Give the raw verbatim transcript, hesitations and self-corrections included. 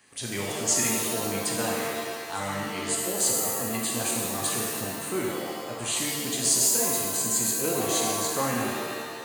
To the author sitting before me today, Aaron is also an international master of plant food, a pursuit which has sustained him since his earliest years growing up.